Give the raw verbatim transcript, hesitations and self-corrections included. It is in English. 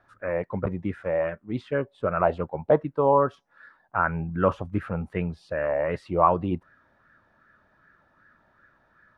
uh, competitive uh, research to analyze your competitors and lots of different things, uh, S E O audit.